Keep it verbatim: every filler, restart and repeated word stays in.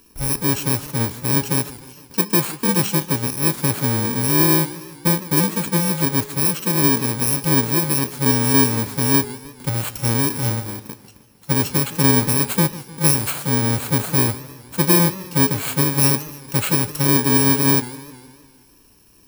Partnerschaft und Freundschaft gibt es unterschiedliche Auffassungen. Also manche Spieler sogar Vorstellungen oder Erwartungen so weit voneinander entfernt, dass es keine Einigung gibt. Für die Schwestern in Bautzen war es zumindest so. Zudem ging es so weit, dass sie auch keine gemeinsame